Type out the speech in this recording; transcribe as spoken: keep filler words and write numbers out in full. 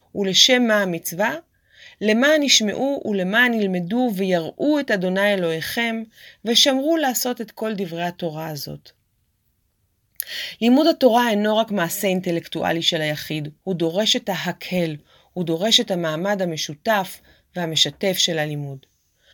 ולשם מה המצווה? למען ישמעו ולמען ילמדו ויראו את אדוני אלוהיכם, ושמרו לעשות את כל דברי התורה הזאת. לימוד התורה אינו רק מעשה אינטלקטואלי של היחיד, הוא דורש את ההקהל, הוא דורש את המעמד המשותף והמשתף של הלימוד.